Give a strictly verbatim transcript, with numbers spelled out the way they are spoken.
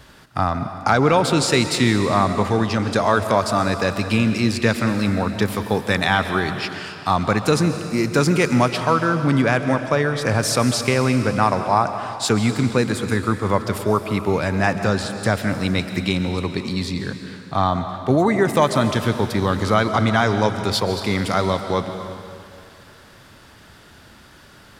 Um, I would also say, too, um, before we jump into our thoughts on it, that the game is definitely more difficult than average, um, but it doesn't it doesn't get much harder when you add more players. It has some scaling, but not a lot, so you can play this with a group of up to four people, and that does definitely make the game a little bit easier. Um, but what were your thoughts on difficulty, Lauren? Because I, I mean, I love the Souls games. I love Blood.